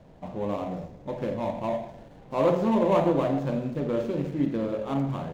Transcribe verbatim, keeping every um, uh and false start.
打波拉的 ，OK 哈，好，好了之后的话就完成这个顺序的安排。